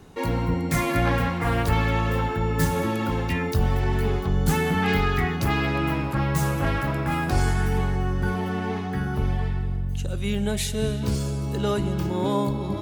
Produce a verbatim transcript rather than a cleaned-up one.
کویر نشه دلای ما